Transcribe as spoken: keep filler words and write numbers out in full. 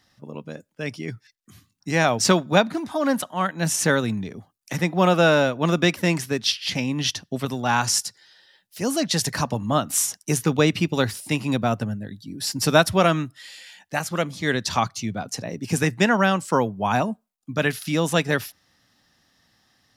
a little bit. Thank you. Yeah. So web components aren't necessarily new. I think one of the one of the big things that's changed over the last feels like just a couple months is the way people are thinking about them and their use. And so that's what I'm that's what I'm here to talk to you about today, because they've been around for a while, but it feels like they're